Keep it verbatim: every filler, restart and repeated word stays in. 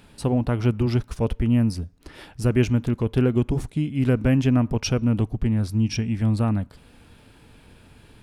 sobą także dużych kwot pieniędzy. Zabierzmy tylko tyle gotówki, ile będzie nam potrzebne do kupienia zniczy i wiązanek.